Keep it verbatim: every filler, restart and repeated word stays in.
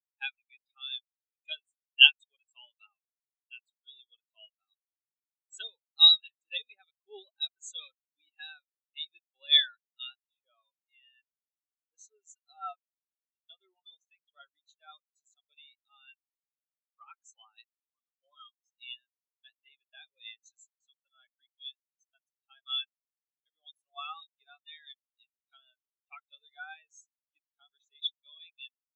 having a good time, because that's what it's all about. That's really what it's all about. So, um, today we have a cool episode. We have David Blair on the show, and this was uh, another one of those things where I reached out to somebody on Rockslide, one of the forums, and met David that way. It's just something I frequent, spend some time on every once in a while, and get on there and, and kind of talk to other guys, get the conversation going, and